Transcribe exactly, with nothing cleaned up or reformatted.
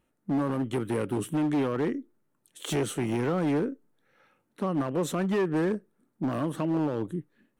나랑 집대야도 쓰는 게 요래 제수 예라예 다 나보 산제베 나랑 상물로기